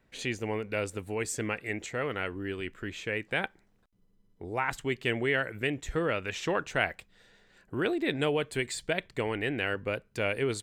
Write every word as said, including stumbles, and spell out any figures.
She's the one that does the voice in my intro, and I really appreciate that. Last weekend, we are at Ventura, the short track. Really didn't know what to expect going in there, but uh, it was